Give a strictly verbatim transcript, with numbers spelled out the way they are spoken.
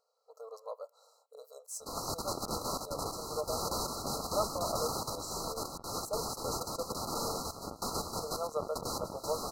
mu tę rozmowę. Więc ja to cenzurowanie prawda, ale również cały sposób, żeby miał zapewnić taką wolność